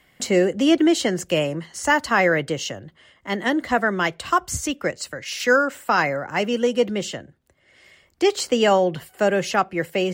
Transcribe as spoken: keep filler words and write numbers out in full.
to The Admissions Game, Satire Edition, and uncover my top secrets for surefire Ivy League admission. Ditch the old Photoshop your face